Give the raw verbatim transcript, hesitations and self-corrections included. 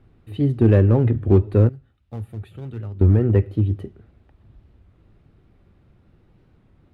fils de la langue bretonne en fonction de leur domaine d'activité.